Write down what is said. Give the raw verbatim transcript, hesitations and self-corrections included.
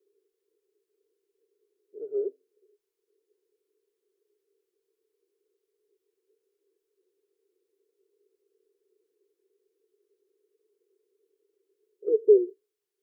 Uh-huh. Ok.